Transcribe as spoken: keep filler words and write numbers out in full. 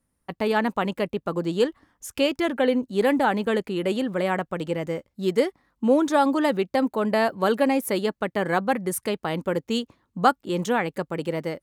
தட்டையான பனிக்கட்டி பகுதியில் ஸ்கேட்டர்களின் இரண்டு அணிகளுக்கு இடையில் விளையாடப்படுகிறது, இது மூன்று அங்குல விட்டம் கொண்ட வல்கனைஸ் செய்யப்பட்ட ரப்பர் டிஸ்கைப் பயன்படுத்தி 'பக்' என்று அழைக்கப்படுகிறது.